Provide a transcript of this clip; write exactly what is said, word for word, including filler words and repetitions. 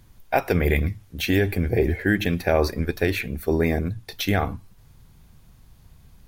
At the meeting, Jia conveyed Hu Jintao's invitation for Lian to Chiang.